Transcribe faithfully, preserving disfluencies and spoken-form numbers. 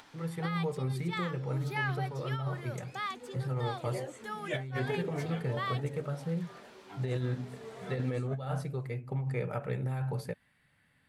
Presionas un botoncito, le pones un poquito de fuego al lado y ya. Eso no lo pasa. Yo te recomiendo que después de que pases del, del menú básico, que es como que aprendas a coser,